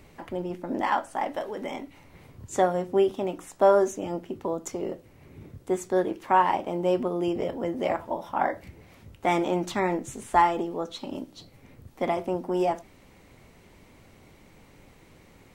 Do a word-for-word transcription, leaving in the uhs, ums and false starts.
not going to be from the outside, but within. So if we can expose young people to disability pride and they believe it with their whole heart, then in turn society will change. But I think we have